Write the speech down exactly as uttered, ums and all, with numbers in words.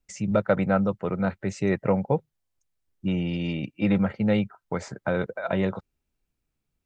Simba caminando por una especie de tronco y, y le imagina ahí, pues, al- ahí al